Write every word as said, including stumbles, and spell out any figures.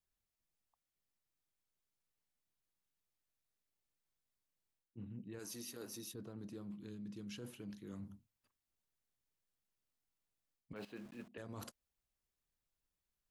Mhm. Ja, sie ist ja, sie ist ja dann mit ihrem, äh, mit ihrem Chef fremdgegangen. Weißt du, der macht,